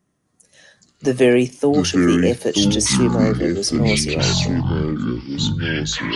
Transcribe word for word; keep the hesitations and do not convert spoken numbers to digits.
The very thought the very of the effort to swim over was nauseating.